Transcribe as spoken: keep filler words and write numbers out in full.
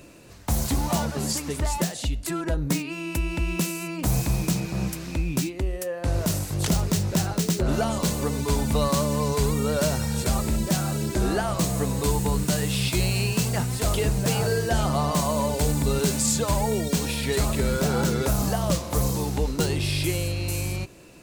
Do all the things that you do to me. Yeah. Talking about love, love removal. Talking about love, love removal machine. Talking Give me love, soul shaker. Love removal machine.